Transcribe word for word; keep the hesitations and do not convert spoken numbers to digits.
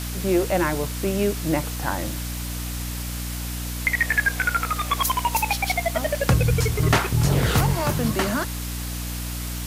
you, and I will see you next time. What happened behind?